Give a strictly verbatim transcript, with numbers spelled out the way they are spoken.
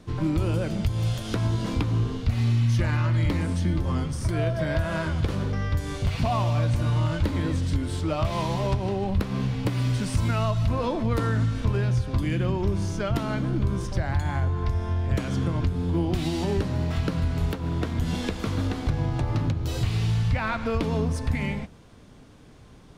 good, drowning too uncertain, poison is too slow to snuff a worthless widow's son whose time has come to go. Got those king